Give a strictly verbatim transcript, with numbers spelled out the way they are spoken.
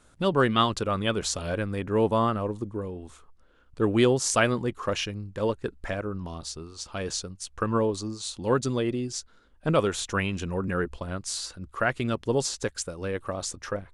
Milbury mounted on the other side, and they drove on out of the grove, their wheels silently crushing delicate patterned mosses, hyacinths, primroses, lords and ladies, and other strange and ordinary plants, and cracking up little sticks that lay across the track.